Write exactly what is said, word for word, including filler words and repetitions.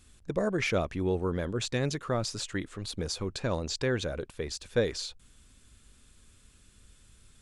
The barber shop, you will remember, stands across the street from Smith's Hotel and stares at it face to face.